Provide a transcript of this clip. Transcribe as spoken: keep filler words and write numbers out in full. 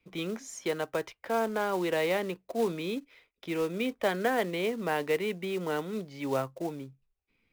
Things yanapatikana wilayani Kumi, kilomita nane magharibi mwa mji wa Kumi.